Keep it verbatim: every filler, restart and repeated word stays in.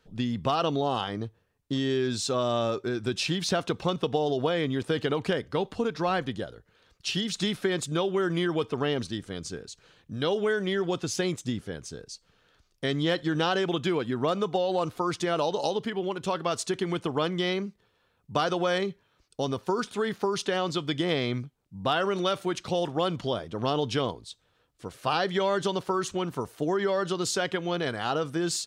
The bottom line is uh, the Chiefs have to punt the ball away, and you're thinking, okay, go put a drive together. Chiefs defense nowhere near what the Rams defense is. Nowhere near what the Saints defense is. And yet you're not able to do it. You run the ball on first down. All the, all the people want to talk about sticking with the run game. By the way, on the first three first downs of the game, Byron Leftwich called run play to Ronald Jones. For five yards on the first one, for four yards on the second one, and out of this